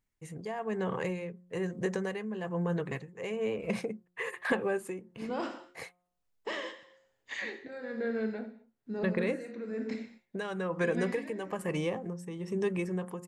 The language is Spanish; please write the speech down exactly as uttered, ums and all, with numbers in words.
Dicen, ya, bueno, eh, eh, detonaremos la bomba nuclear. Eh, algo así. No, no, no, no, no, no, ¿No no, no sería crees? prudente. No, no, pero ¿no crees que no Imagínate. pasaría? No sé, yo siento que es una